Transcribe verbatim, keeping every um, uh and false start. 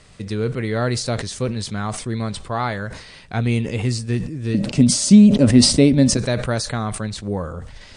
do it, but he already stuck his foot in his mouth three months prior. I mean, his the, the conceit of his statements at that press conference were